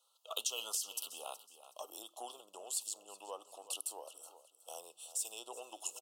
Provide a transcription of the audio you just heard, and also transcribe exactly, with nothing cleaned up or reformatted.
Jalen Smith gibi yani. Abi Eric Gordon'un bir de on sekiz milyon dolarlık kontratı var ya. Yani seneye de on dokuz